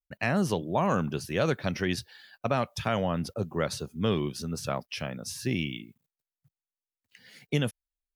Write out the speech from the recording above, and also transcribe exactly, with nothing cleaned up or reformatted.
as alarmed as the other countries about Taiwan's aggressive moves in the South China Sea. In a